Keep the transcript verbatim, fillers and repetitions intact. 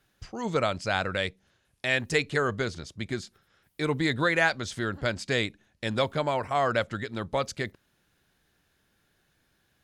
prove it on Saturday and take care of business, because it'll be a great atmosphere in Penn State, and they'll come out hard after getting their butts kicked.